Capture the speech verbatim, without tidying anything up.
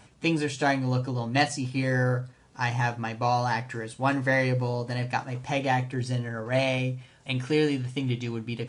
things are starting to look a little messy here. I have my ball actor as one variable, then I've got my peg actors in an array, and clearly the thing to do would be to